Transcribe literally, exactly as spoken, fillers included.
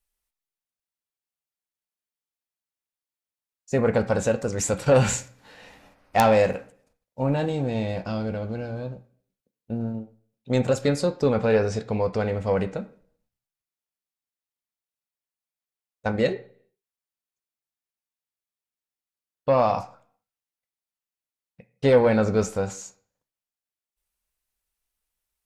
Sí, porque al parecer te has visto todos. A ver, un anime. A ver, a ver, a ver. Mm, Mientras pienso, ¿tú me podrías decir como tu anime favorito? ¿También? Oh, qué buenos gustos.